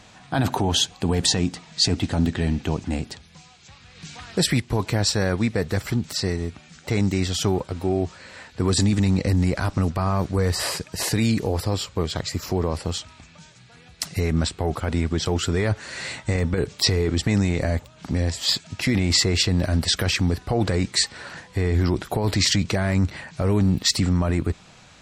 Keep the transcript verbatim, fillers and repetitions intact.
And of course, the website celtic underground dot net. This week's podcast is a wee bit different. Uh, ten days or so ago, there was an evening in the Admiral Bar with three authors. Well, it was actually four authors. Uh, Mister Paul Cuddy was also there, uh, but uh, it was mainly a, a Q and A session and discussion with Paul Dykes, uh, who wrote The Quality Street Gang, our own Stephen Murray with